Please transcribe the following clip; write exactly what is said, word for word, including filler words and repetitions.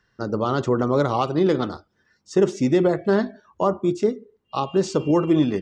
ना दबाना छोड़ना, मगर हाथ नहीं लगाना, सिर्फ सीधे बैठना है और पीछे आपने सपोर्ट भी नहीं लेना।